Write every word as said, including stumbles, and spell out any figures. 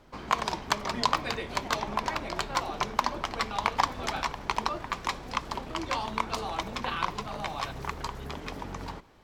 อยู่ตั้งแต่เด็กจนโตมึงแค่อย่างนี้ตลอดมึงคิดว่ากูเป็นน้องแล้วมึงจะแบบมึงต้องมึงต้องยอมมึงตลอดมึงด่ากูตลอดอ่ะ